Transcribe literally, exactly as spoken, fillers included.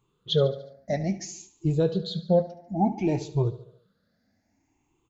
So N X is that it supports Mount Less mode.